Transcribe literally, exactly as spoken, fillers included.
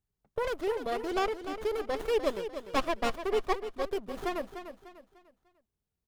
ପୁଣି ଯେଉଁ ମଣ୍ଡୁଲାରେ କିଚେନ ବସେଇଦେଲେ ତାହା ବାସ୍ତବିକ ମୋତେ ଭୀଷଣ